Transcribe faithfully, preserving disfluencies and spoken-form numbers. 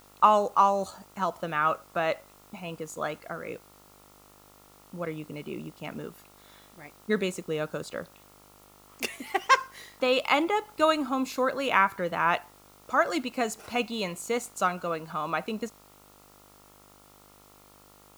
I'll I'll help them out, but Hank is like, all right, what are you going to do? You can't move. Right. You're basically a coaster. They end up going home shortly after that, partly because Peggy insists on going home. I think this